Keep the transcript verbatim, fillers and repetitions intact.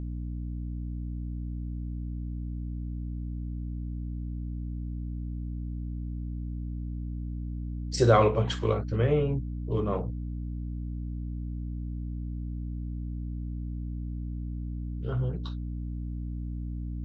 Você dá aula particular também, ou não? Uhum.